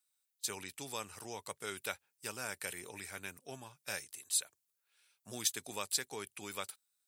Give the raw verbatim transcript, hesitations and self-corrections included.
Se oli tuvan ruokapöytä ja lääkäri oli hänen oma äitinsä. Muistikuvat sekoittuivat,